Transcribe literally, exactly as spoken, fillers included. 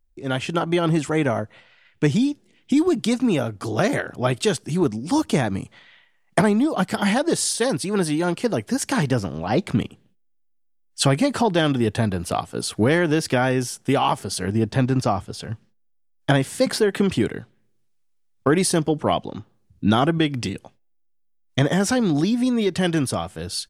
and I should not be on his radar. But he he would give me a glare, like just he would look at me. And I knew, I, I had this sense, even as a young kid, like this guy doesn't like me. So I get called down to the attendance office where this guy's the officer, the attendance officer. And I fix their computer. Pretty simple problem. Not a big deal. And as I'm leaving the attendance office,